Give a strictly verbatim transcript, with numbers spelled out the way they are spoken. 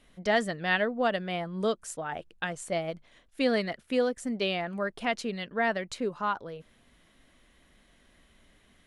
"It doesn't matter what a man looks like," I said, feeling that Felix and Dan were catching it rather too hotly.